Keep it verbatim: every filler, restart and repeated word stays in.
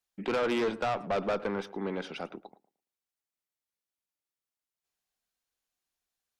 Egitura hori ez da bat-baten eskumenez osatuko.